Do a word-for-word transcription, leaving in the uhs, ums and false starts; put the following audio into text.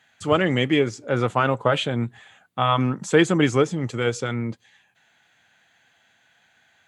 was wondering, maybe as, as a final question, um, say somebody's listening to this and